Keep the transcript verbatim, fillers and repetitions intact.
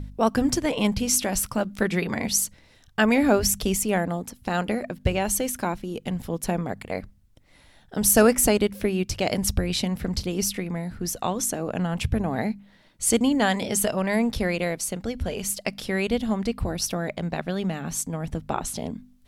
Welcome to the Anti-Stress Club for Dreamers. I'm your host, Casey Arnold, founder of Big Ass Ice Coffee and full-time marketer. I'm so excited for you to get inspiration from today's dreamer, who's also an entrepreneur. Sydney Nunn is the owner and curator of Simply Placed, a curated home decor store in Beverly, Mass, north of Boston.